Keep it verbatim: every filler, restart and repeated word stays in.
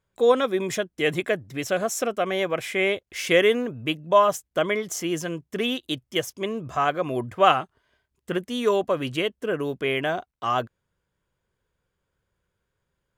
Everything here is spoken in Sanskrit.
एकोनविंशत्यधिकद्विसहस्रतमे वर्षे Sherin big bass Tamil season त्रि इत्यस्मिन् भागमूढ्वा तृतीयोपविजेतृरूपेण आगता।